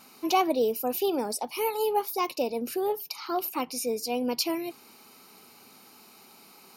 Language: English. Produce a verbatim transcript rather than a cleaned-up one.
Longevity for females apparently reflected improved health practices during maternity.